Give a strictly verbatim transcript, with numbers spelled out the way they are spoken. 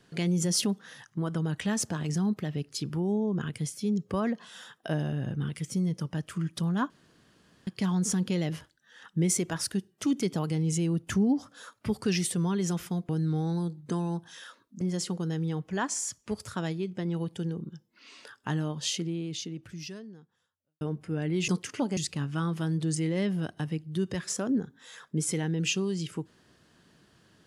Organisation. Moi, dans ma classe, par exemple, avec Thibaut, Marie-Christine, Paul, euh, Marie-Christine n'étant pas tout le temps là, quarante-cinq élèves. Mais c'est parce que tout est organisé autour pour que justement les enfants bonnement dans l'organisation qu'on a mis en place pour travailler de manière autonome. Alors, chez les, chez les plus jeunes, on peut aller dans toute l'organisation jusqu'à vingt, vingt-deux élèves avec deux personnes, mais c'est la même chose, il faut